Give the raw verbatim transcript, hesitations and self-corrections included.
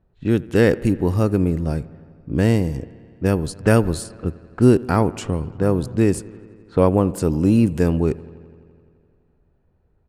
You're that. People hugging me like, man, that was that was a good outro. That was this. So I wanted to leave them with